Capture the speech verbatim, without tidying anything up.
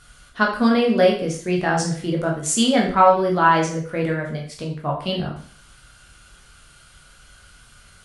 Hakone Lake is three thousand feet above the sea and probably lies in the crater of an extinct volcano.